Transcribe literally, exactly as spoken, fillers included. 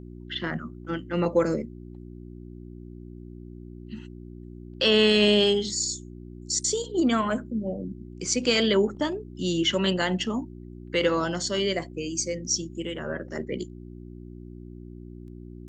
ya no, no, no me acuerdo bien. Eh, s- sí y no, es como, sé que a él le gustan y yo me engancho, pero no soy de las que dicen, sí, quiero ir a ver tal película.